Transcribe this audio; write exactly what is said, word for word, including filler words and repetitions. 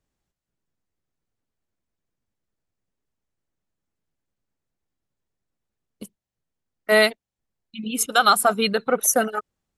É, início da nossa vida profissional.